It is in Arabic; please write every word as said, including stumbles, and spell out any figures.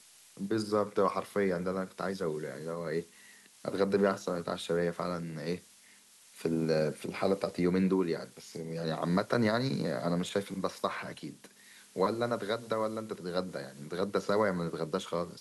بالظبط، هو حرفيا ده اللي انا كنت عايز اقوله، يعني هو ايه، اتغدى بيه احسن ما اتعشى بيه فعلا ايه، في ال- في الحاله بتاعت اليومين دول يعني. بس يعني عامه يعني انا مش شايف ان ده الصح اكيد، ولا انا اتغدى ولا انت تتغدى، يعني نتغدى سوا يا ما نتغداش خالص.